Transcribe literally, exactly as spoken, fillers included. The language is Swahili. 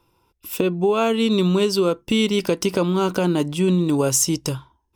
Februari ni mwezi wa pili katika mwaka na Juni ni wa sita.